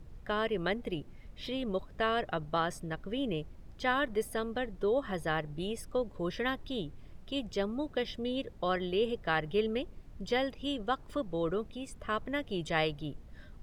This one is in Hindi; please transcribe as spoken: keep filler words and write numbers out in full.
कार्य मंत्री श्री मुख्तार अब्बास नकवी ने चार दिसंबर दो हज़ार बीस को घोषणा की कि जम्मू कश्मीर और लेह कारगिल में जल्द ही वक्फ बोर्डों की स्थापना की जाएगी